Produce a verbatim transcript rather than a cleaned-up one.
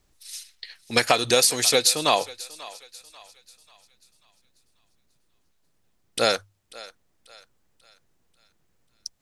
O mercado de ações tradicional. É.